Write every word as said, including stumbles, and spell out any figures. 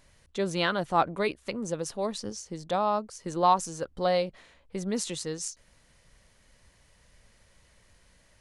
Josiana thought great things of his horses, his dogs, his losses at play, his mistresses.